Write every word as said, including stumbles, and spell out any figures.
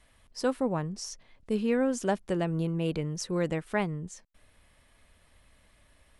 So for once, the heroes left the Lemnian maidens who were their friends.